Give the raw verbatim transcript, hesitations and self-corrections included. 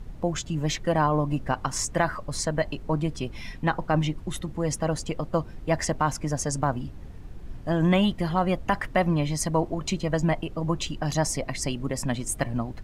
pouští veškerá logika a strach o sebe i o děti. Na okamžik ustupuje starosti o to, jak se pásky zase zbaví. Lne jí k hlavě tak pevně, že sebou určitě vezme i obočí a řasy, až se jí bude snažit strhnout.